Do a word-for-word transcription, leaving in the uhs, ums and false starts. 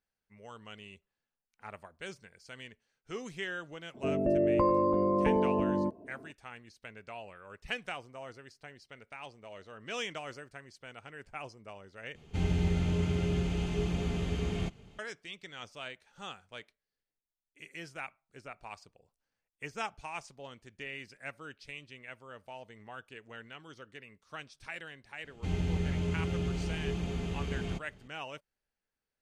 more money out of our business. I mean, who here wouldn't love to make ten dollars every time you spend a dollar, or ten thousand dollars every time you spend one thousand dollars, or a million dollars every time you spend one hundred thousand dollars, right? I started thinking, I was like, huh, like, is that is that possible? Is that possible in today's ever-changing, ever-evolving market where numbers are getting crunched tighter and tighter, where people are getting half a percent on their direct mail? If